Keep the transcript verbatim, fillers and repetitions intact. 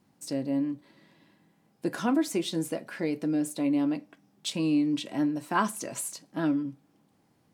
in the conversations that create the most dynamic change and the fastest. Um,